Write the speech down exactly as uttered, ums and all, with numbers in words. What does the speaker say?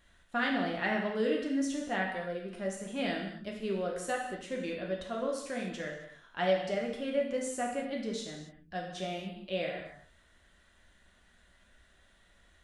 Finally, I have alluded to Mister Thackerley because to him, if he will accept the tribute of a total stranger, I have dedicated this second edition of Jane Eyre.